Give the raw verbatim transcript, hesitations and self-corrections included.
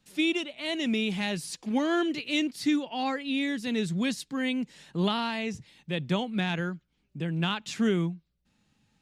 defeated enemy has squirmed into our ears and is whispering lies that don't matter. They're not true.